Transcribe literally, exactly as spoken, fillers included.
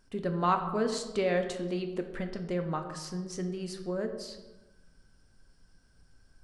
Do the Maquas dare to leave the print of their moccasins in these woods?